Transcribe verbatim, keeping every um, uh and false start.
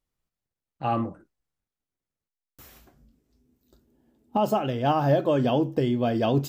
阿門。阿撒尼亞係一個有地位、有